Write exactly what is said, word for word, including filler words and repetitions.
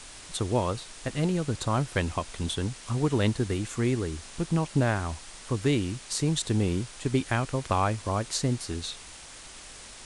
As it was, at any other time, friend Hopkinson, I would lend to thee freely, but not now, for thee seems to me to be out of thy right senses.